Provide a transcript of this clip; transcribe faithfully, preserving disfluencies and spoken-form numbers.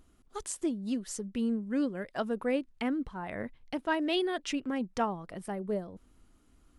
What's the use of being ruler of a great empire if I may not treat my dog as I will?